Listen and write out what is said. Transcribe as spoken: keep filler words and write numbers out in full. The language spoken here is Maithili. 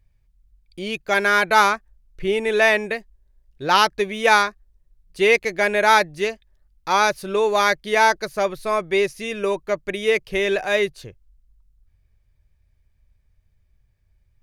ई कनाडा, फिनलैण्ड, लातविया, चेक गणराज्य आ स्लोवाकियाक सबसँ बेसी लोकप्रिय खेल अछि।